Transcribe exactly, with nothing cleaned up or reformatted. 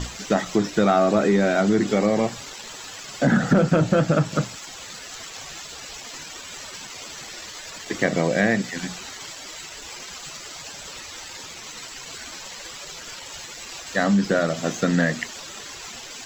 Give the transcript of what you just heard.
افتح كوستر على رأي أمير كرارة. ده كان روقان كمان. يا عم سهلة، هستناك.